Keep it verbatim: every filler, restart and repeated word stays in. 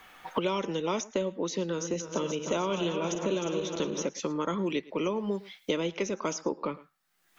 Populaarne lastehobusena, sest ta on ideaalne lastele alustamiseks oma rahuliku loomu ja väikese kasvuga.